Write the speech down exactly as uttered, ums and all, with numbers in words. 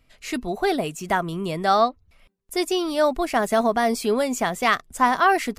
是不会累积到明年的哦。最近也有不少小伙伴询问小夏，才二十